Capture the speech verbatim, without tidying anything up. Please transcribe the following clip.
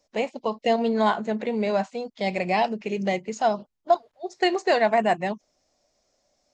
Pensa, pô, tem um menino lá, tem um primo meu assim, que é agregado, que ele bebe só. Não, uns primos teus, na verdade, né?